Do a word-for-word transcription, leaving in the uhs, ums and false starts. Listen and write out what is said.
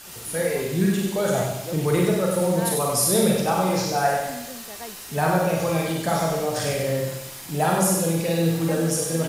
יוטיוב כל הזמן. אם בונים את הפלטפורמה בצורה מסוימת, למה יש לייק? למה אתה יכול להגיד ככה ולא אחרת? למה סרטונים כאלה נקודה מסרטונים?